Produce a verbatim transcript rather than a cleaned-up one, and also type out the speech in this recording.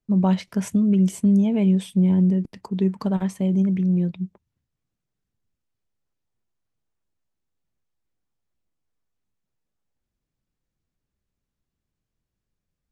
Ama başkasının bilgisini niye veriyorsun yani dedikoduyu bu kadar sevdiğini bilmiyordum.